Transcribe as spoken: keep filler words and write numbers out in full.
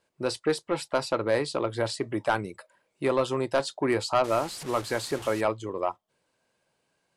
Després prestà serveis a l'exèrcit britànic i a les unitats cuirassades de l'Exèrcit Reial Jordà.